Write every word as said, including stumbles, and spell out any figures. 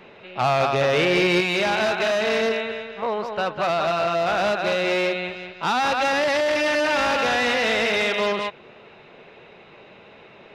आ गए आ गए मुस्तफा आ गए आ गए